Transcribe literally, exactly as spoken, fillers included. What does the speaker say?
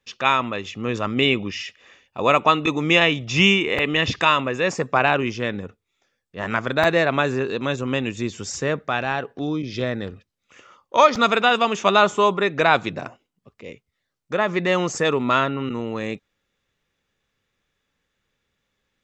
cambas, meus amigos. Agora, quando digo minha I G, é minhas cambas, é separar o gênero. Na verdade, era mais, mais ou menos isso, separar o gênero. Hoje, na verdade, vamos falar sobre grávida. Ok. Grávida é um ser humano, não é?